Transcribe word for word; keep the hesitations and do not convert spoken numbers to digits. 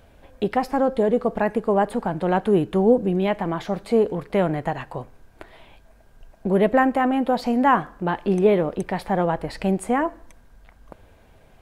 Ikastaro teoriko praktiko batzuk antolatu ditugu bi mila hemezortzi urte honetarako. Gure planteamentua zein da? Ba, hilero ikastaro bat eskaintzea,